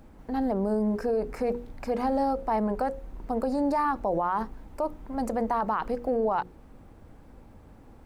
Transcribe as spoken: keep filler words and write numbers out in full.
นั่นแหละมึงคือคือคือถ้าเลิกไปมันก็มันก็ยิ่งยากเปล่าวะก็มันจะเป็นตาบาปให้กูอะ